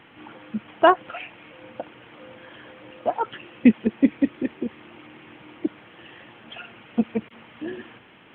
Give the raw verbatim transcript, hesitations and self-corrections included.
Stop. Stop. Stop.